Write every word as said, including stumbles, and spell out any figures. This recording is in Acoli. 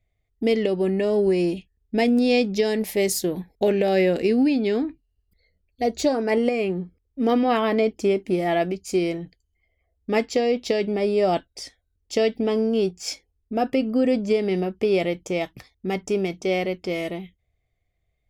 me lobo Norway ma nyinge John Feso oloyo i winyo laco maleng ma mwakane tye pyera abicel ma coyo coc mayot, coc mangic ma pe gudo jami ma pire tek ma time tere tere.